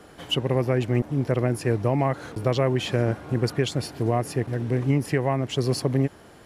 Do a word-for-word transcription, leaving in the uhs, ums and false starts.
Przeprowadzaliśmy interwencje w domach. Zdarzały się niebezpieczne sytuacje, jakby inicjowane przez osoby nie